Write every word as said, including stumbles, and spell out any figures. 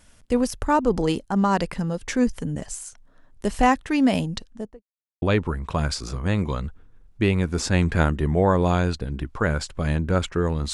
There was probably a modicum of truth in this. The fact remained that the laboring classes of England, being at the same time demoralized and depressed by industrial and